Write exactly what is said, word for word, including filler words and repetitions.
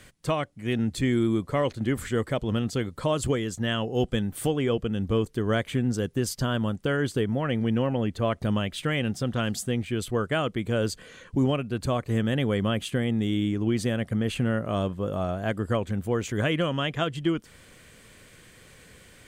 Talking to Carlton Dufresnoy a couple of minutes ago, Causeway is now open, fully open in both directions. At this time on Thursday morning, we normally talk to Mike Strain, and sometimes things just work out because we wanted to talk to him anyway. Mike Strain, the Louisiana Commissioner of uh, Agriculture and Forestry. How you doing, Mike? How'd you do it?